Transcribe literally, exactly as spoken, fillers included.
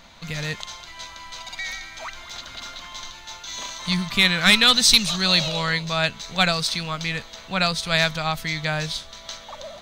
Get it. You who can. I know this seems really boring, but what else do you want me to... What else do I have to offer you guys?